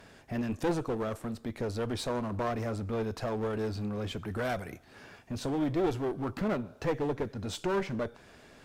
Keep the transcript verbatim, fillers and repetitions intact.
And then physical reference, because every cell in our body has the ability to tell where it is in relationship to gravity. And so what we do is we're, we're kind of take a look at the distortion by